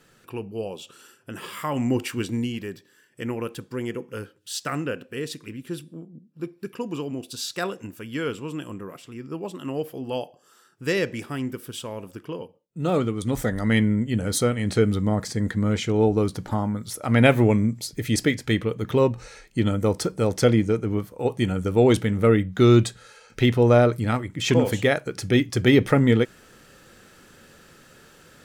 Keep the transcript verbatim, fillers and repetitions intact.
club was and how much was needed in order to bring it up to standard, basically, because the, the club was almost a skeleton for years, wasn't it, under Ashley? There wasn't an awful lot there behind the facade of the club. No, there was nothing. I mean, you know, certainly in terms of marketing, commercial, all those departments. I mean, everyone, if you speak to people at the club, you know, they'll t- they'll tell you that they were, you know, they've always been very good people there. You know, you shouldn't forget that to be to be a Premier League